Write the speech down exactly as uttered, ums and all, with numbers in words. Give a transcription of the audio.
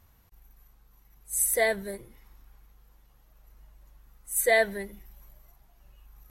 seven seven